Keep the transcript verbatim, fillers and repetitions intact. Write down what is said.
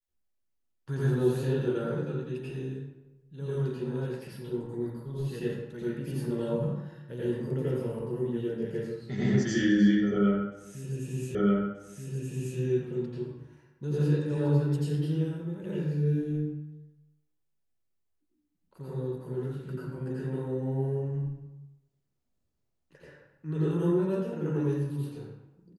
Pues no sé, yo la verdad vi que la última vez que estuvo como en concierto y pisó una hoja, alguien compró esa hoja por un millón de pesos. Sí, sí, sí, total. Sí, sí, sí, sí, sí, sí, de pronto. No sé, digamos, a mí Shakira me parece como, como lo explico, como que no, no, no me mata, pero no me disgusta.